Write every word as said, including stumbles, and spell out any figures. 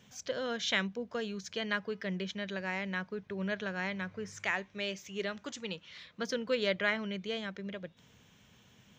Shampoo का use किया, ना कोई कंडीशनर लगाया, ना कोई टोनर लगाया, ना कोई स्कैल्प में सीरम, कुछ भी नहीं, बस उनको एयर ड्राई होने दिया। यहाँ पे मेरा